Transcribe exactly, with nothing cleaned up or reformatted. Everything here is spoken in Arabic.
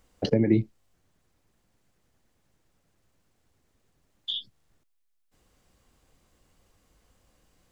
هتعمل ايه؟